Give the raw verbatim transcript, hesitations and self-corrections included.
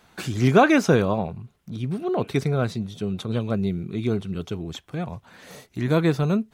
그 일각에서요. 이 부분은 어떻게 생각하시는지 좀 정 장관님 의견을 좀 여쭤보고 싶어요. 일각에서는